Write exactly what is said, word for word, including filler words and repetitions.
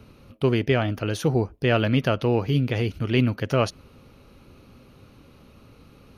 Tuvi pea endale suhu, peale mida too hinge heitnud linnuke taas